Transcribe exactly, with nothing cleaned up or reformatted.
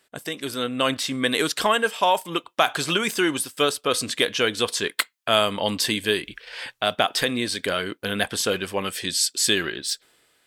I think it was in a ninety minute. It was kind of half look back because Louis Theroux was the first person to get Joe Exotic um, on T V uh, about ten years ago in an episode of one of his series.